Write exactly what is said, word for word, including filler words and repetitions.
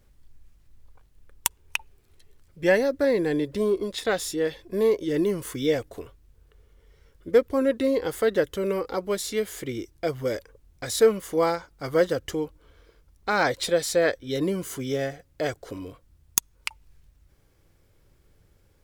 Beaeɛ bɛn na ne din nkyerɛaseɛ ne yɛne mfuyɛɛ ko. Bepɔ no din Afadjato no abɔseɛ firi ɛhɔ asɛmfua Avadjato a ɛkyerɛ sɛ yɛne mfuyɛɛ ɛɛko mu.